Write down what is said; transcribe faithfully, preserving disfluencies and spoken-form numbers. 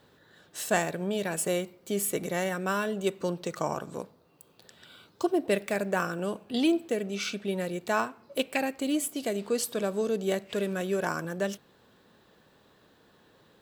Fermi, Rasetti, Segre, Amaldi e Pontecorvo. Come per Cardano, l'interdisciplinarietà è caratteristica di questo lavoro di Ettore Majorana, dal